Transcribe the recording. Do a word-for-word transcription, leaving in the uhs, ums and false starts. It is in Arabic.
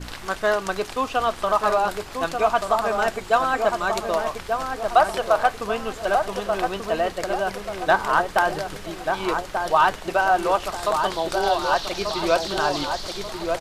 ما كان ما جبتوش انا بصراحه بقى، كان في واحد صاحبي معايا في الجامعه كان معاه جيتار بس، فاخدته منه استلفته منه يومين ثلاثه كده. لا قعدت اعزف كتير وقعدت بقى اللي هو شخصنت الموضوع، قعدت اجيب فيديوهات من عليه.